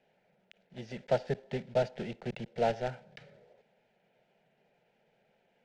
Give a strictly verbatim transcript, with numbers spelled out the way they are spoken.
Is it faster to take bus to Equity Plaza?